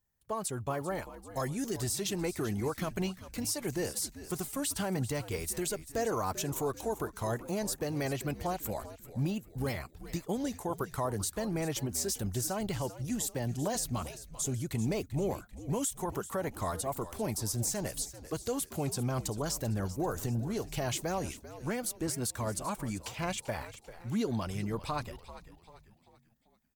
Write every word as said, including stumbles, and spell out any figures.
Sponsored by Ram. Are you the decision maker in your company? Consider this. For the first time in decades, there's a better option for a corporate card and spend management platform. Meet Ramp, the only corporate card and spend management system designed to help you spend less money so you can make more. Most corporate credit cards offer points as incentives, but those points amount to less than their worth in real cash value. Ramp's business cards offer you cash back, real money in your pocket.